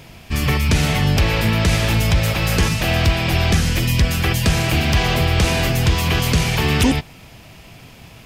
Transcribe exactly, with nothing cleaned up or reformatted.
Tutto